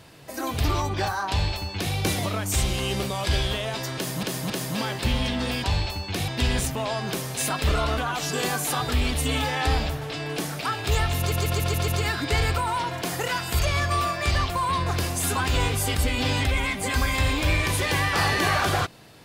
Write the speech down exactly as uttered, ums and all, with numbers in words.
Друг друга. В России много лет. Мобильный телефон собрал каждое событие. От Невских тех берегов раскинул мегафон своей сети невидимый.